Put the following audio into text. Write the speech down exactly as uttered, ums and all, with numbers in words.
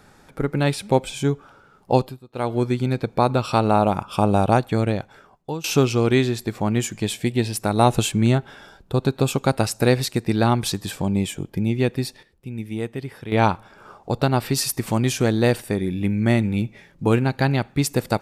Πρέπει να έχεις υπόψη σου ότι το τραγούδι γίνεται πάντα χαλαρά, χαλαρά και ωραία. Όσο ζορίζεις τη φωνή σου και σφίγγεσαι στα λάθος σημεία, τότε τόσο καταστρέφεις και τη λάμψη της φωνής σου, την ίδια της την ιδιαίτερη χρειά. Όταν αφήσεις τη φωνή σου ελεύθερη, λυμμένη, μπορεί να κάνει απίστευτα